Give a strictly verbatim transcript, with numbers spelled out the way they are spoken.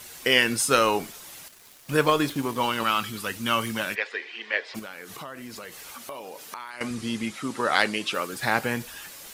And so they have all these people going around. He was like, no, he met, I guess like, he met some guy at the party. He's like, oh, I'm D B Cooper. I made sure all this happened.